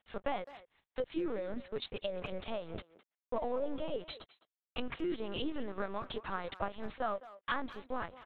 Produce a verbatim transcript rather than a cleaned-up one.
for beds, the few rooms which the inn contained were all engaged, including even the room occupied by himself and his wife.